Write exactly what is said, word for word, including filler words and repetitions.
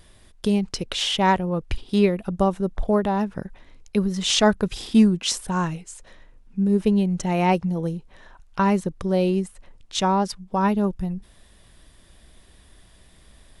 gigantic shadow appeared above the poor diver. It was a shark of huge size, moving in diagonally, eyes ablaze, jaws wide open.